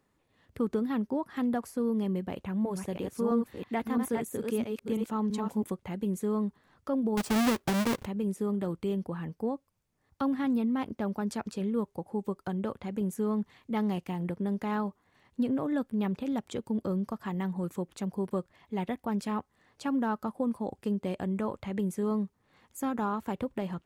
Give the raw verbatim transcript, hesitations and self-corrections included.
Thủ tướng Hàn Quốc Han Duck-soo ngày mười bảy tháng một giờ địa phương đã tham dự sự kiện tiên phong trong khu vực Thái Bình Dương, công bố chiến lược Ấn Độ-Thái Bình Dương đầu tiên của Hàn Quốc. Ông Han nhấn mạnh tầm quan trọng chiến lược của khu vực Ấn Độ-Thái Bình Dương đang ngày càng được nâng cao. Những nỗ lực nhằm thiết lập chuỗi cung ứng có khả năng hồi phục trong khu vực là rất quan trọng, trong đó có khuôn khổ kinh tế Ấn Độ-Thái Bình Dương. Do đó phải thúc đẩy hợp